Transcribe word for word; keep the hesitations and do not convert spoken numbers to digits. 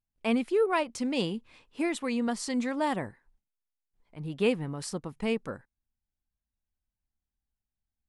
And if you write to me, here's where you must send your letter." And he gave him a slip of paper.